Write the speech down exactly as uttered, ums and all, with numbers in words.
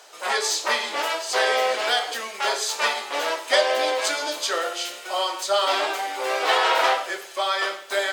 Kiss me, say that you miss me, get me to the church on time. If I am dead.